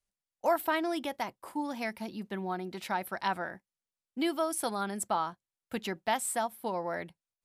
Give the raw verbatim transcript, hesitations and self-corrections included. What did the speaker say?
Or finally get that cool haircut you've been wanting to try forever. Nuvo Salon and Spa. Put your best self forward.